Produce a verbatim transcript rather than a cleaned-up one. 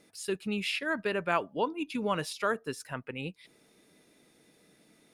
So, can you share a bit about what made you want to start this company?